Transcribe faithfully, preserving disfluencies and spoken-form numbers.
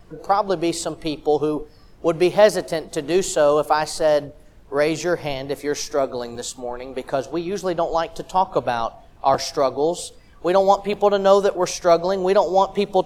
There'd probably be some people who would be hesitant to do so if I said, raise your hand if you're struggling this morning, because we usually don't like to talk about our struggles. We don't want people to know that we're struggling. We don't want people